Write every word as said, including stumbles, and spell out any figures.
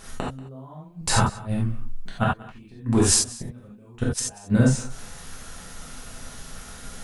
A long time, I repeated with something of a note of sadness.